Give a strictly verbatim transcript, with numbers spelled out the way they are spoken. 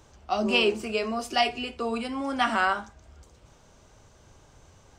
Okay, hmm. sige, most likely to. Yun muna ha.